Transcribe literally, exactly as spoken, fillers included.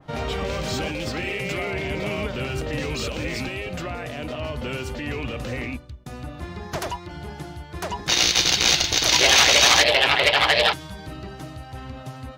Some stay dry and others feel the pain. Some stay dry and others feel the pain.